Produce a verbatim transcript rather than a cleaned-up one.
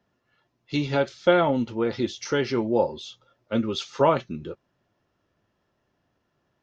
He had found where his treasure was, and was frightened.